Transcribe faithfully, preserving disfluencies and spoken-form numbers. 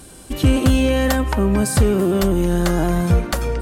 Ki iya rafa masoya